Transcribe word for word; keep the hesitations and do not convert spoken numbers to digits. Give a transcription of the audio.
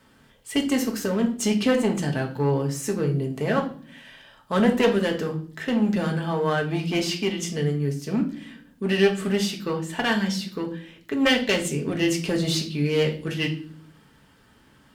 셋째 속성은 지켜진 자라고 쓰고 있는데요. 어느 때보다도 큰 변화와 위기의 시기를 지나는 요즘 우리를 부르시고 사랑하시고 끝날까지 우리를 지켜주시기 위해 우리를